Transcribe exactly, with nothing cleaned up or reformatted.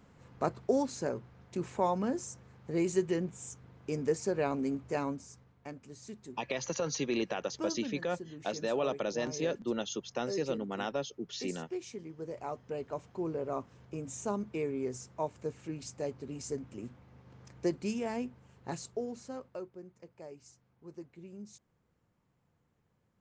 but also to farmers, residents in the surrounding towns and Lesotho. Aquesta sensibilitat específica es deu a la presència d'unes substàncies anomenades opsina. Especially with the outbreak of cholera in some areas of the Free State recently. The D A has also opened a case with the Greens